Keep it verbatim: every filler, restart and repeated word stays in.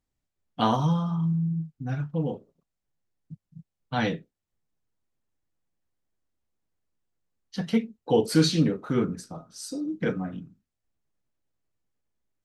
ああ、なるほど。はい。じゃあ結構通信量食うんですか？そういうわけではない。